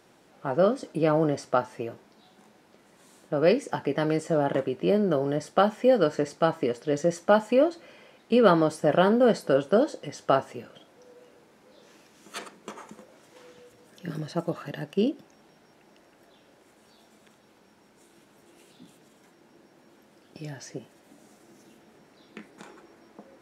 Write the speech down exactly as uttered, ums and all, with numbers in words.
a dos y a un espacio. ¿Lo veis? Aquí también se va repitiendo un espacio, dos espacios, tres espacios y vamos cerrando estos dos espacios. Y vamos a coger aquí. Y así.